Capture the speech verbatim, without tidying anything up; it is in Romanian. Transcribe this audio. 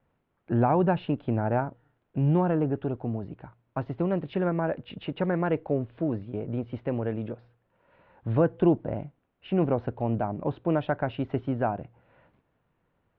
lauda și închinarea nu are legătură cu muzica. Asta este una dintre cele mai mari, cea mai mare confuzie din sistemul religios. Văd trupe, și nu vreau să condamn, o spun așa ca și sesizare,